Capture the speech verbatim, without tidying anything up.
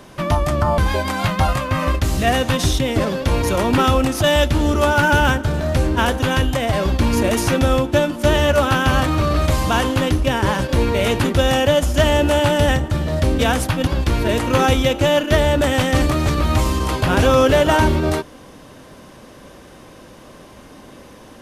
ለብሼው ሶማውን ጸጉሯን አድራለው ሰስመው ከንፈሯን ባለጋ ቤቱ በረዘመ ያስብል ፍቅሯ የከረመ ማሮለላ